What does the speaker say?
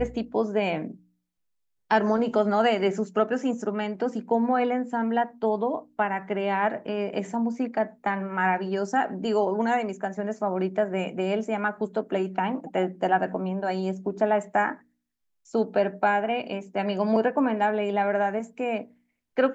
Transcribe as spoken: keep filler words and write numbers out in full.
tipos de armónicos, ¿no? De, de sus propios instrumentos y cómo él ensambla todo para crear eh, esa música tan maravillosa. Digo, una de mis canciones favoritas de, de él se llama Justo Playtime, te, te la recomiendo ahí, escúchala, está súper padre, este amigo, muy recomendable y la verdad es que